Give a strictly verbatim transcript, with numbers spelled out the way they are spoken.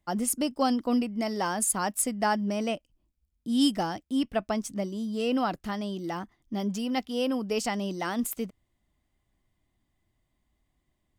ಸಾಧಿಸ್ಬೇಕು ಅನ್ಕೊಂಡಿದ್ನೆಲ್ಲ ಸಾಧ್ಸಿದ್ದಾದ್ಮೇಲೆ ಈಗ ಈ ಪ್ರಪಂಚ್ದಲ್ಲಿ ಏನೂ ಅರ್ಥನೇ ಇಲ್ಲ, ನನ್ ಜೀವ್ನಕ್ ಏನೂ ಉದ್ದೇಶನೇ ಇಲ್ಲ ಅನ್ಸ್ತಿದೆ.